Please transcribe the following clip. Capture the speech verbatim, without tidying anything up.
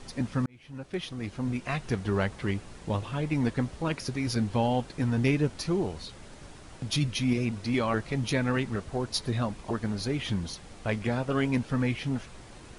information efficiently from the Active Directory, while hiding the complexities involved in the native tools. G G A D R can generate reports to help organizations by gathering information